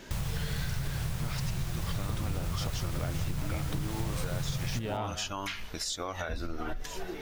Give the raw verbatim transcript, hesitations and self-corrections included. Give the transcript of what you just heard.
وقتی این دختران و لبخندشان را دیدیم، نوزش چشمانشان بسیار هیجان زده بود.